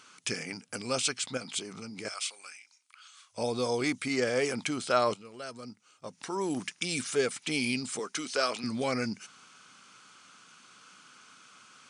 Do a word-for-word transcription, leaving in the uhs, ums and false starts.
and less expensive than gasoline. Although E P A in two thousand eleven approved E fifteen for two thousand one and